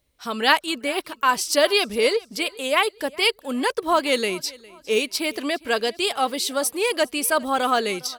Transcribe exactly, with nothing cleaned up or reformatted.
हमरा ई देखि आश्चर्य भेल जे एआई कतेक उन्नत भऽ गेल अछि। एहि क्षेत्रमे प्रगति अविश्वसनीय गतिसँ भऽ रहल अछि।